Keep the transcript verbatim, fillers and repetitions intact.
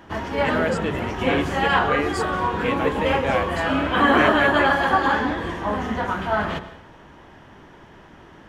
interested and engaged in different ways, and I think that I, I think